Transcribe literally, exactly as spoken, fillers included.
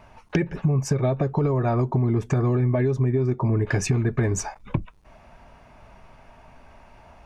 Pep Montserrat ha colaborado como ilustrador en varios medios de comunicación de prensa.